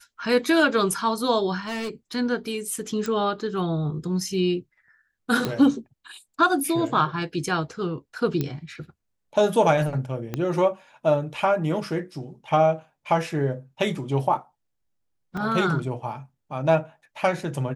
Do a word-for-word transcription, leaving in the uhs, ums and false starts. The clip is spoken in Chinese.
还有这种操作，我还真的第一次听说这种东西。对，他的做是。法还比较特特别，是吧？它的做法也很特别，就是说，嗯，它你用水煮它，它是它一煮就化啊，它一煮啊就化啊。那它是怎么